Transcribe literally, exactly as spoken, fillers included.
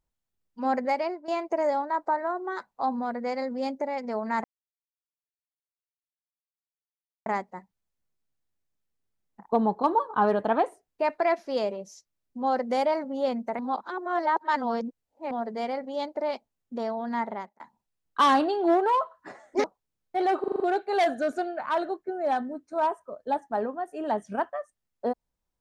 ¿Morder el vientre de una paloma o morder el vientre de una rata? ¿Cómo, cómo? A ver, otra vez. ¿Qué prefieres? ¿Morder el vientre? Amo la mano. ¿Morder el vientre de una rata? ¡Ay, ninguno! Te lo juro que las dos son algo que me da mucho asco. Las palomas y las ratas.